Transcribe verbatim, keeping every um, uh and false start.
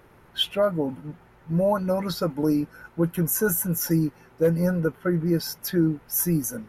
struggled more noticeably with consistency than in the previous two seasons.